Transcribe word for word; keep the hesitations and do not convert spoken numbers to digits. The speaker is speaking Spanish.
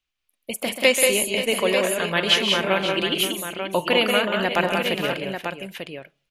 Esta especie es de color amarillo, marrón y gris o crema en la parte inferior.